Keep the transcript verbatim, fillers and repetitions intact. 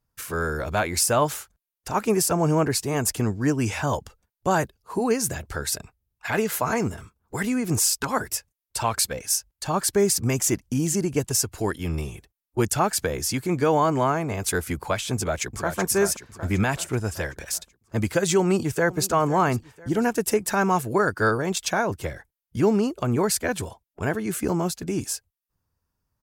For about yourself, talking to someone who understands can really help. But who is that person? How do you find them? Where do you even start? Talkspace. Talkspace makes it easy to get the support you need. With Talkspace, you can go online, answer a few questions about your preferences, and be matched with a therapist. And because you'll meet your therapist online, you don't have to take time off work or arrange childcare. You'll meet on your schedule, whenever you feel most at ease.